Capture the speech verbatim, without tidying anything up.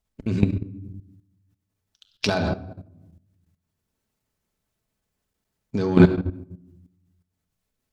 Ujú. Claro, de una.